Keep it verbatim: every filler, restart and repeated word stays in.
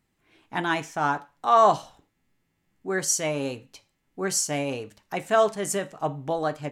And I thought, oh, we're saved. We're saved. I felt as if a bullet had